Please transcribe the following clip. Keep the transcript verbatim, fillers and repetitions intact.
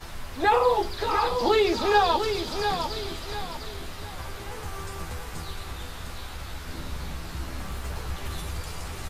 No! God, please, no! Please, no! Please, no!